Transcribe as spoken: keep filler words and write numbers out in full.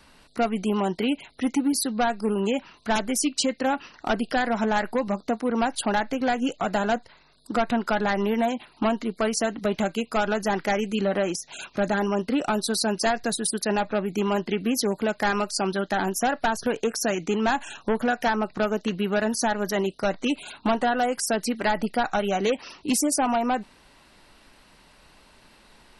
प्रविधि मन्त्री पृथ्वी सुब्बा गुरुङले प्रादेशिक क्षेत्र अधिकार रहलारको भक्तपुरमा छोडातेक लागि अदालत गठन करला निर्णय मन्त्री परिषद बैठके करल जानकारी दिल रहिस। प्रधानमन्त्री अंशो संचार तसु सूचना प्रविधि मन्त्री बीच ओखल कामक सम्झौता अनुसार पाँचलो एक सय दिनमा ओखल कामक प्रगति विवरण सार्वजनिक गर्दै मन्त्रालयक सचिव राधिका अर्याले इसै समयमा